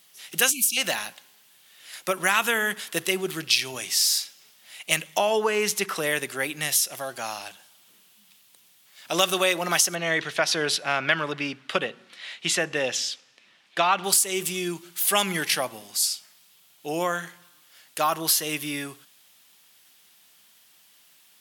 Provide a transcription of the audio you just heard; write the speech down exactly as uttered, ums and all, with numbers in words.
It doesn't say that, but rather that they would rejoice and always declare the greatness of our God. I love the way one of my seminary professors uh, memorably put it. He said this: God will save you from your troubles, or God will save you